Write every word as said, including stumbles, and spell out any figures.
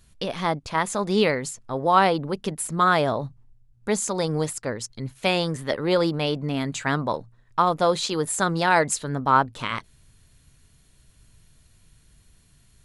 It had tasseled ears, a wide, wicked smile, bristling whiskers, and fangs that really made Nan tremble, although she was some yards from the bobcat.